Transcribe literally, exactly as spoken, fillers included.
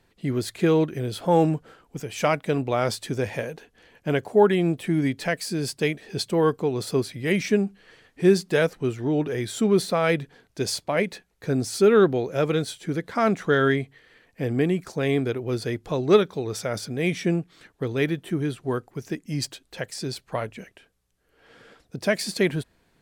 He was killed in his home with a shotgun blast to the head, and according to the Texas State Historical Association, his death was ruled a suicide despite considerable evidence to the contrary, and many claim that it was a political assassination related to his work with the East Texas Project. The Texas State